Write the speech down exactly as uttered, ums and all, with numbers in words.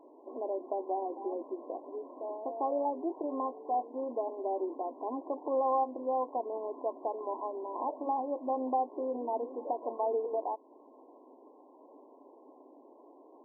mereka bahagia juga. Sekali lagi terima kasih, dan dari Batam Kepulauan Riau kami mengucapkan mohon maaf lahir dan batin. Mari kita kembali berdoa.